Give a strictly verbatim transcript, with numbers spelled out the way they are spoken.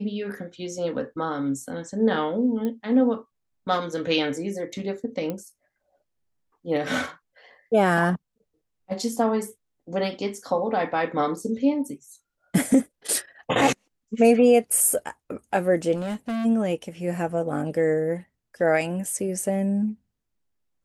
you're confusing it with mums. And I said, no, I know what mums and pansies are, two different things. You know? Yeah. I just always, when it gets cold, I buy mums and pansies. Maybe it's a Virginia thing, like if you have a longer growing season.